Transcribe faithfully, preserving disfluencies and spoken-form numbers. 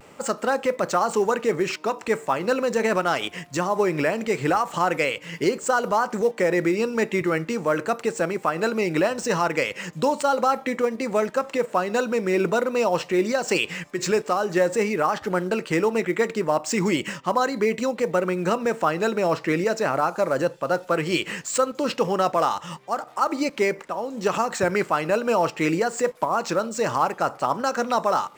सत्रह के पचास ओवर के विश्व कप के फाइनल में जगह बनाई, जहां वो इंग्लैंड के खिलाफ हार गए। एक साल बाद वो कैरेबियन में टी ट्वेंटी वर्ल्ड कप के सेमीफाइनल में इंग्लैंड से हार गए। दो साल बाद टी ट्वेंटी वर्ल्ड कप के फाइनल में मेलबर्न में ऑस्ट्रेलिया से। पिछले साल जैसे ही राष्ट्रमंडल खेलों में क्रिकेट की वापसी हुई, हमारी बेटियों के बर्मिंघम में फाइनल में ऑस्ट्रेलिया से हराकर रजत पदक पर ही संतुष्ट होना पड़ा। और अब ये केप टाउन, जहां सेमीफाइनल में ऑस्ट्रेलिया से पांच रन से हार का सामना करना पड़ा।